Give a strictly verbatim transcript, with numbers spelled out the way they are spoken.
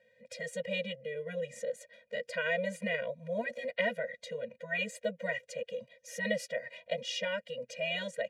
Anticipated new releases. The time is now, more than ever, to embrace the breathtaking, sinister, and shocking tales that